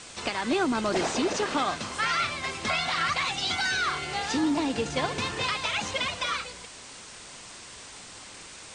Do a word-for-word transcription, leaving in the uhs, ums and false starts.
から目を守る新処方。あ、新しいの。不思議ないでしょ。